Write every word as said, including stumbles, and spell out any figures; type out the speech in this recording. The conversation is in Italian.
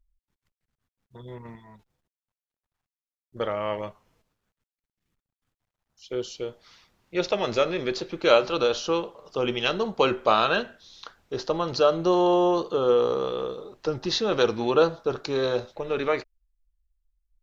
Mm, brava. Sì, sì. Io sto mangiando invece più che altro adesso, sto eliminando un po' il pane e sto mangiando eh, tantissime verdure perché quando arriva il